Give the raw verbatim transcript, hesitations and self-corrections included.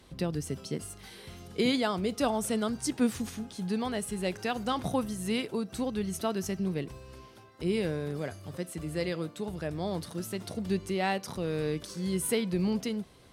de cette pièce. Et il y a un metteur en scène un petit peu foufou qui demande à ses acteurs d'improviser autour de l'histoire de cette nouvelle. Et euh, voilà, en fait, c'est des allers-retours vraiment entre cette troupe de théâtre euh, qui essaye de monter une